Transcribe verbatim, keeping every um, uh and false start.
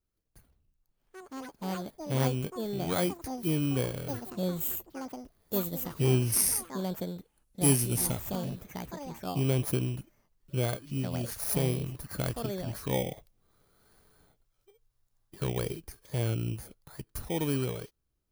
And, and in there right in there is is the suffering. Is, you mentioned that is the suffering. To try to control. You mentioned that you use fame to try totally to control your weight, and I totally relate.